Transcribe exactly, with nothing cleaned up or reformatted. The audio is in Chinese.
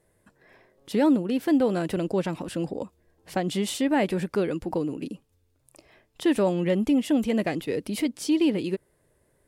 只要努力奋斗呢，就能过上好生活，反之失败就是个人不够努力。这种人定胜天的感觉的确激励了一个